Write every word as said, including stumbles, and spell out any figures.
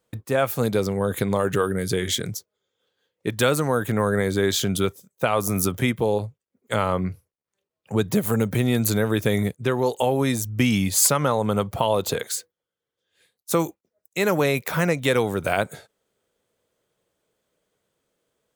It definitely doesn't work in large organizations. It doesn't work in organizations with thousands of people, um, with different opinions and everything. There will always be some element of politics. So in a way, kind of get over that.